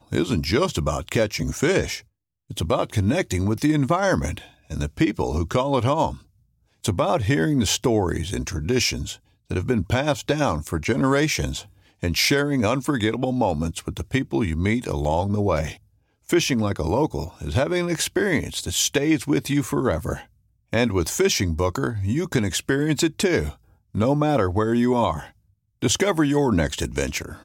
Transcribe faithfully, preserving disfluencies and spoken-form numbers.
isn't just about catching fish. It's about connecting with the environment and the people who call it home. It's about hearing the stories and traditions that have been passed down for generations and sharing unforgettable moments with the people you meet along the way. Fishing like a local is having an experience that stays with you forever. And with Fishing Booker, you can experience it too, no matter where you are. Discover your next adventure